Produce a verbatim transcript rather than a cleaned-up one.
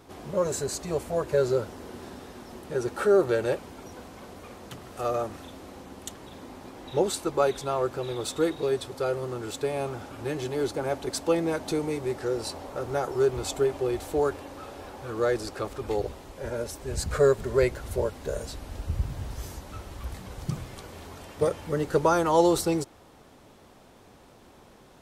Notice this steel fork has a has a curve in it. Um, most of the bikes now are coming with straight blades, which I don't understand. An engineer is going to have to explain that to me because I've not ridden a straight blade fork and it rides as comfortable as this curved rake fork does. But when you combine all those things,